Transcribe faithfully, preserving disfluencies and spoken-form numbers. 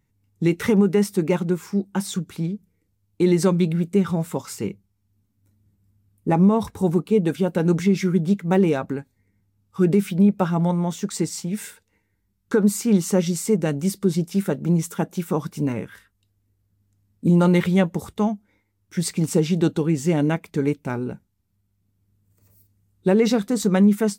les très modestes garde-fous assouplis et les ambiguïtés renforcées. La mort provoquée devient un objet juridique malléable, redéfini par amendements successifs, comme s'il s'agissait d'un dispositif administratif ordinaire. Il n'en est rien pourtant, puisqu'il s'agit d'autoriser un acte létal. La légèreté se manifeste